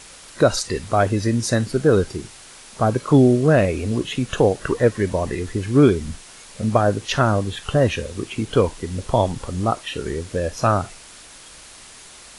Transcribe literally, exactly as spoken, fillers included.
disgusted by his insensibility, by the cool way in which he talked to everybody of his ruin, and by the childish pleasure which he took in the pomp and luxury of Versailles.